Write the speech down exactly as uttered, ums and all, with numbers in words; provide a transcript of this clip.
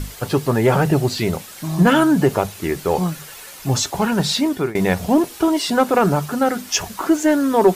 ちょっとね、やめてほしいの。なんでかっていうと、はい、もしこれね、シンプルにね、本当にシナトラなくなる直前のろ